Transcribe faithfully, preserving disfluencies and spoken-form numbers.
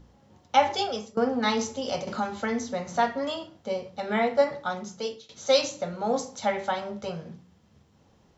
Everything is going nicely at the conference when suddenly the American on stage says the most terrifying thing.